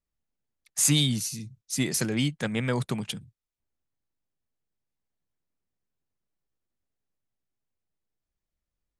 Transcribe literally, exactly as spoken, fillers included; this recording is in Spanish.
Sí, sí, sí, esa la vi, también me gustó mucho.